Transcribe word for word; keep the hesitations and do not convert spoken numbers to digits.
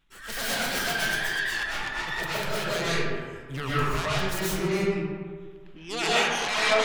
You're practicing?